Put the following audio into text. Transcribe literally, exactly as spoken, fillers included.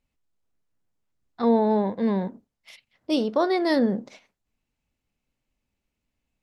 어 어. 근데 이번에는